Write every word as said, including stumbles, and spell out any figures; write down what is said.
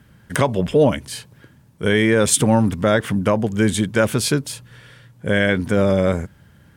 a couple points. They uh, stormed back from double-digit deficits, and uh,